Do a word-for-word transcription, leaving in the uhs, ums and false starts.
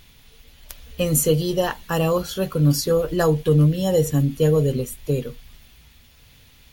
Enseguida Aráoz reconoció la autonomía de Santiago del Estero.